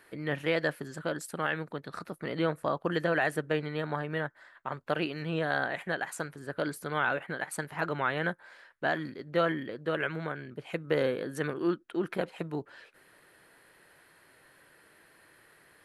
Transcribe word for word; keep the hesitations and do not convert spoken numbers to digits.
ان الرياده في الذكاء الاصطناعي ممكن تتخطف من ايديهم، فكل دوله عايزه تبين ان هي مهيمنه عن طريق ان هي احنا الاحسن في الذكاء الاصطناعي او احنا الاحسن في حاجه معينه. بقى الدول الدول عموما بتحب، زي ما تقول تقول كده، بتحب